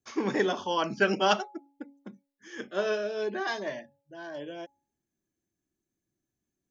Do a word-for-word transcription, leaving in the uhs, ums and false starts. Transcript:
ไม่ละครจังวะเออได้แหละได้ได้